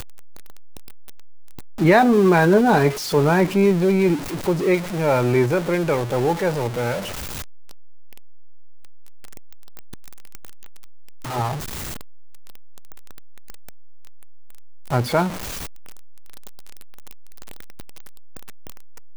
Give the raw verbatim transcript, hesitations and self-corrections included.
यार मैंने ना एक सुना है कि जो ये कुछ एक लेजर प्रिंटर होता है वो कैसा होता है यार? हाँ। अच्छा।